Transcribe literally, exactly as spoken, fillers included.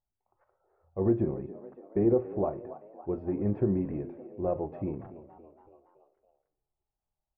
Originally, Beta Flight was the intermediate level team.